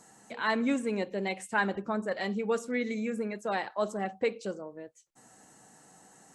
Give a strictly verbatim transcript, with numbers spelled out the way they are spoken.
I'm using it the next time at the concert, and he was really using it, so I also have pictures of it.